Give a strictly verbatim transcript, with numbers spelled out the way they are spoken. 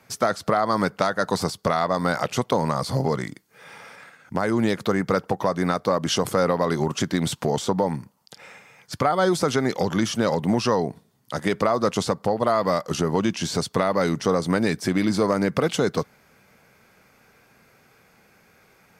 tak správame tak, ako sa správame a čo to o nás hovorí? Majú niektorí predpoklady na to, aby šoférovali určitým spôsobom? Správajú sa ženy odlišne od mužov? Ak je pravda, čo sa povráva, že vodiči sa správajú čoraz menej civilizovane, prečo je to?